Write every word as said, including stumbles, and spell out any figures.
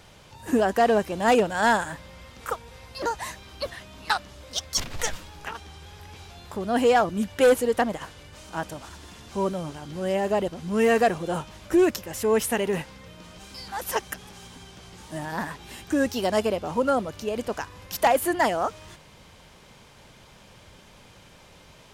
わかるわけないよな。こ、な、な、この部屋を密閉するためだ。あとは、炎が燃え上がれば燃え上がるほど空気が消費される。まさか。ああ、空気がなければ炎も消えるとか期待すんなよ。